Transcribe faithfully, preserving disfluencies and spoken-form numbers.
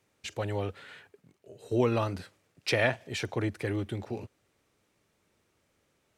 spanyol, holland, cseh, és akkor itt kerültünk